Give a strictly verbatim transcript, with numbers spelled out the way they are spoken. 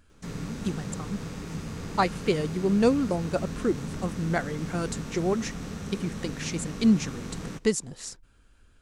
he went on. I fear you will no longer approve of marrying her to George, if you think she's an injury to the business.